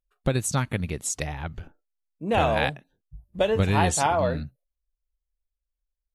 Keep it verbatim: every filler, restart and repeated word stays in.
But it's not going to get stabbed. No, but it's but high it powered.